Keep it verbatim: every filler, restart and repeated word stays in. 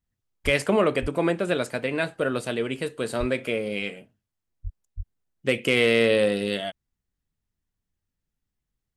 Que es como lo que tú comentas de las Catrinas, pero los alebrijes pues son de que, de que